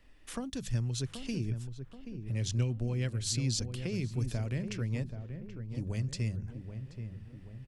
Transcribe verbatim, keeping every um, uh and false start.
In front of him was a cave, and as no boy ever sees a cave without entering it, he went in.